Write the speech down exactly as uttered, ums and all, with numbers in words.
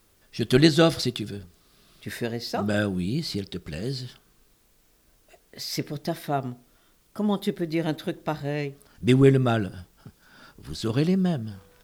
Je te les offre si tu veux. Tu ferais ça? Ben oui, si elles te plaisent. C'est pour ta femme. Comment tu peux dire un truc pareil? Mais où est le mal? Vous aurez les mêmes.